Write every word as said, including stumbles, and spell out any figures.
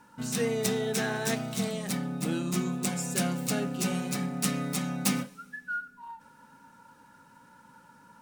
Sin, I can't move myself again.